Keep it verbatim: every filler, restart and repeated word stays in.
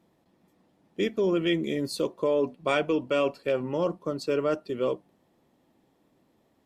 People living in so-called Bible Belt have more conservative opinions.